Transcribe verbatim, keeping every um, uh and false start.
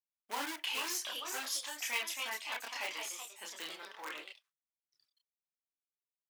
One case of post-transplant hepatitis has been reported.